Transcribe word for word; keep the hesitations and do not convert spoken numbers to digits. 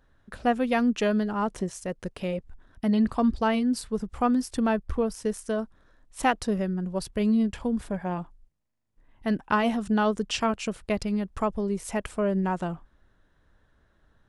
clever young German artist at the Cape, and in compliance with a promise to my poor sister, said to him and was bringing it home for her. And I have now the charge of getting it properly set for another.